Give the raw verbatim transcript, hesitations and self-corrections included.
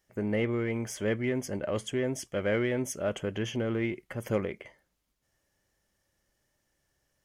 The neighboring Swabians and Austrians, Bavarians are traditionally Catholic.